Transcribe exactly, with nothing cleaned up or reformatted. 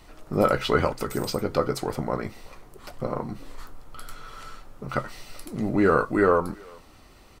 And that actually helped. That gave us like a ducat's worth of money. Um, okay. We are, we are